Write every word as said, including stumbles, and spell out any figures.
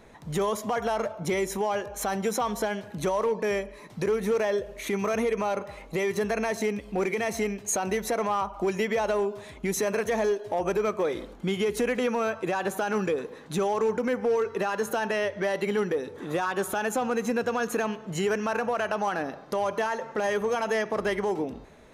Jos Buttler, Jaiswal, Sanju Samson, Joe Root, Dhruv Jurel, ഷിമ്രൻ ഹിർമർ, Ravichandran Ashwin, Murugan Ashwin, Sandeep Sharma, Kuldeep Yadav, Yuzvendra Chahal, ഒബദ് McCoy. മികച്ചൊരു team രാജസ്ഥാനുണ്ട്. ജോ റൂട്ടും ഇപ്പോൾ രാജസ്ഥാന്റെ ബാറ്റിംഗിലുണ്ട്. രാജസ്ഥാനെ സംബന്ധിച്ച് ഇന്നത്തെ മത്സരം ജീവന്മാരുടെ പോരാട്ടമാണ്. തോറ്റാൽ പ്ലേ ഓഫ് കാണാതെ പുറത്തേക്ക് പോകും.